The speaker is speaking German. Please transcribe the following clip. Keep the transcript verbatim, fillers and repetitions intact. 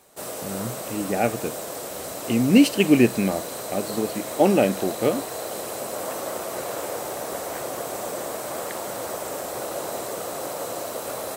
Milliarde. Im nicht regulierten Markt, also sowas wie Online-Poker,